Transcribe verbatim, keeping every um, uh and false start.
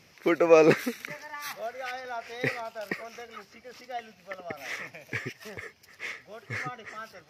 football